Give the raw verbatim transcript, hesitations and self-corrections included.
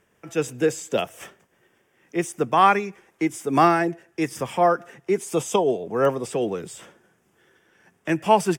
Not just this stuff. It's the body, it's the mind, it's the heart, it's the soul, wherever the soul is. And Paul says,